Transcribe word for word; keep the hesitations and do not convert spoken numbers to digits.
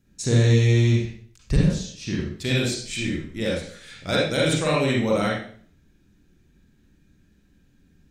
Say tennis shoe. Tennis shoe, yes. I, that is probably what I